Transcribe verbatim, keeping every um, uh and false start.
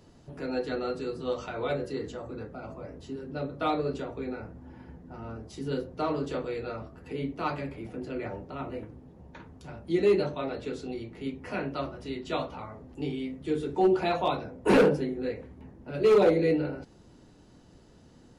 刚才讲到就是说海外的这些教会的败坏，其实那么大陆的教会呢，啊、呃，其实大陆教会呢可以大概可以分成两大类，啊，一类的话呢就是你可以看到的这些教堂，你就是公开化的这一类，呃，另外一类呢。